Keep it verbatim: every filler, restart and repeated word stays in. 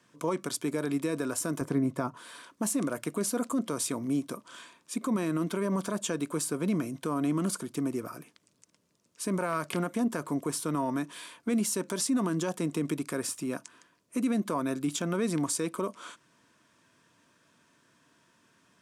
poi per spiegare l'idea della Santa Trinità, ma sembra che questo racconto sia un mito, siccome non troviamo traccia di questo avvenimento nei manoscritti medievali. Sembra che una pianta con questo nome venisse persino mangiata in tempi di carestia e diventò nel diciannovesimo secolo